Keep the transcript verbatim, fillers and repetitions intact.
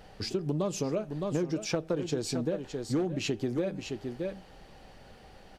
Bundan sonra bundan mevcut sonra, şartlar mevcut içerisinde, şartlar içerisinde yoğun bir şekilde yoğun bir şekilde